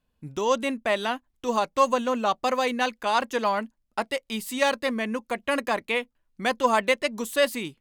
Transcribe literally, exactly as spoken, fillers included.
ਦੋ ਦਿਨ ਪਹਿਲਾਂ ਤੁਹਾਤੋ ਵੱਲੋਂ ਲਾਪਰਵਾਹੀ ਨਾਲ ਕਾਰ ਚਲਾਉਣ ਅਤੇ ਈ ਸੀ ਆਰ 'ਤੇ ਮੈਨੂੰ ਕੱਟਣ ਕਰਕੇ ਮੈਂ ਤੁਹਾਡੇ 'ਤੇ ਗੁੱਸੇ ਸੀ।